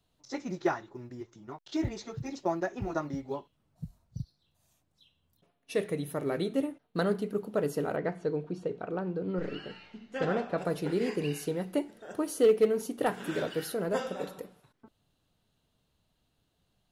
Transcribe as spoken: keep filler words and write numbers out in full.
Se ti dichiari con un bigliettino, c'è il rischio che ti risponda in modo ambiguo. Cerca di farla ridere, ma non ti preoccupare se la ragazza con cui stai parlando non ride. Se non è capace di ridere insieme a te, può essere che non si tratti della persona adatta per te.